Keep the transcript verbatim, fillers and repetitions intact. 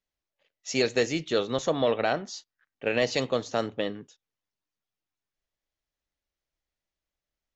Si els desitjos no són molt grans, reneixen constantment.